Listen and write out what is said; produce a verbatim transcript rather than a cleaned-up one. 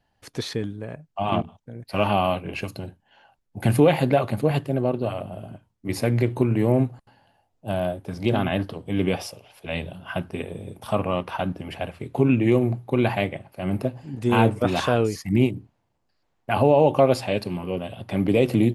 شفتش ال اه بصراحة شفت. وكان في واحد، لا وكان في واحد تاني برضه آه، بيسجل كل يوم آه، تسجيل عن عيلته، ايه اللي بيحصل في العيلة، حد اتخرج، حد مش عارف ايه، كل يوم كل حاجة، فاهم انت. دي قعد وحشة لح- أوي. سنين. لا هو هو كرس حياته الموضوع ده، كان بداية اليوتيوب